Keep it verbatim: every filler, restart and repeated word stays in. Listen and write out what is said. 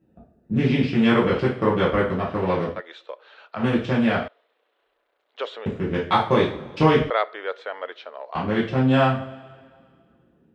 Nič inšie nerobia, všetko robia preto naša vláda takisto. Američania, čo si myslíte, ako je, čo ich trápi viacej Američanov? Američania